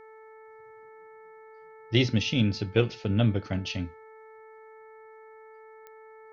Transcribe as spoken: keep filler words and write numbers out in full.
These machines are built for number crunching.